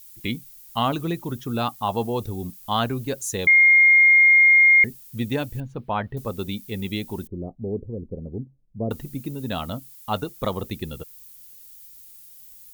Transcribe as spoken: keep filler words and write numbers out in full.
T ആളുകളെക്കുറിച്ചുള്ള അവബോധവും ആരോഗ്യ സേവനങ്ങൾ, വിദ്യാഭ്യാസ പാഠ്യപദ്ധതി എന്നിവയെക്കുറിച്ചുള്ള ബോധവൽക്കരണവും വർദ്ധിപ്പിക്കുന്നതിനാണ് അത് പ്രവർത്തിക്കുന്നത്.